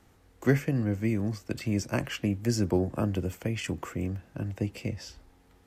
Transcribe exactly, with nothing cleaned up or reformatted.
Griffin reveals that he is actually visible under the facial cream and they kiss.